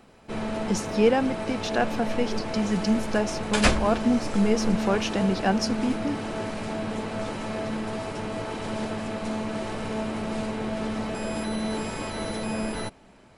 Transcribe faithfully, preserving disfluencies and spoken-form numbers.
Ist jeder Mitgliedstaat verpflichtet, diese Dienstleistung ordnungsgemäß und vollständig anzubieten?